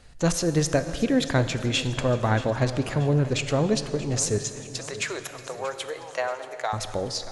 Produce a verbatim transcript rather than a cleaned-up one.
Thus it is that Peter's contribution to our Bible has become one of the strongest witnesses to the truth of the words written down in the Gospels.